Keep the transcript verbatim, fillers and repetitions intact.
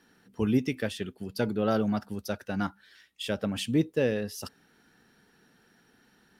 הפוליטיקה של קבוצה גדולה לעומת קבוצה קטנה, שאתה משבית שחקן